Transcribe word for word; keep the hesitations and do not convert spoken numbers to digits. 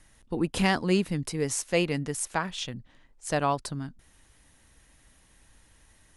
"But we can't leave him to his fate in this fashion," said Altamont.